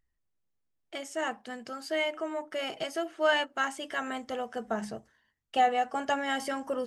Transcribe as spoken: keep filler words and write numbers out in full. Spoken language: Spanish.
Exacto, entonces como que eso fue básicamente lo que pasó, que había contaminación